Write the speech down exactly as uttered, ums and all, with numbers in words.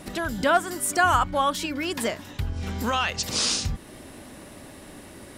doesn't stop while she reads it. Right.